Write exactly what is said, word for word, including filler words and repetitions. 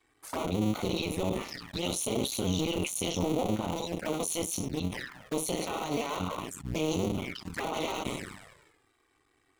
forma incrível. E eu sempre sugiro que seja um bom caminho para você seguir, você trabalhar bem, trabalhar